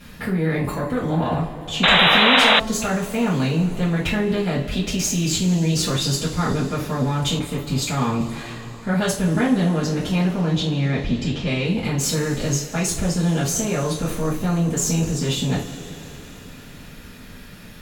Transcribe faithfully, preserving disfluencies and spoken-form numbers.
Career in corporate law. She took a few years off to start a family, then returned to head P T C's Human Resources Department before launching fifty strong. Her husband Brendan was a mechanical engineer at P T K and served as vice president of sales before filling the same position at